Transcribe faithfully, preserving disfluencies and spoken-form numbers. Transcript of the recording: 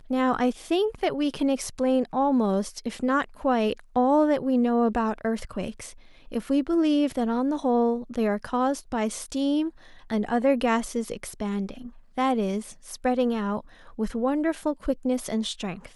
Now, I think that we can explain almost, if not quite, all that we know about earthquakes, if we believe that on the whole they are caused by steam and other gases expanding, that is, spreading out with wonderful quickness and strength.